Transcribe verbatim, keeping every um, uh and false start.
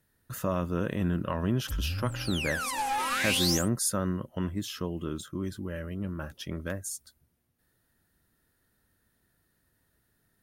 A father in an orange construction vest has a young son on his shoulders who is wearing a matching vest.